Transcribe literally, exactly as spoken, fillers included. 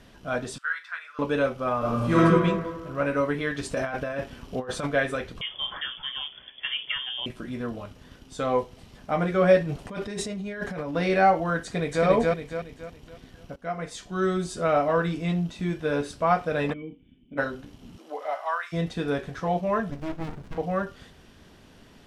uh, just a very tiny little bit of um, fuel tubing and run it over here just to add that, or some guys like to put for either one. So I'm going to go ahead and put this in here, kind of lay it out where it's going to go. I've got my screws uh, already into the spot that I know are already into the control horn, the control horn.